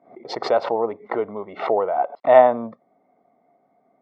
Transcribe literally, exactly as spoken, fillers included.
successful, really good movie for that. And